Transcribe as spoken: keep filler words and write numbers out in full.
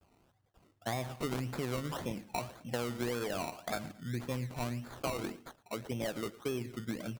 After the intervention of Belvedere and Byzantine Saudi, Algeria was saved to the